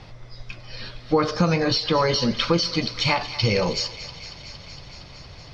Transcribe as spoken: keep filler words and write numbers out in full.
Forthcoming are stories in Twisted Cat Tales.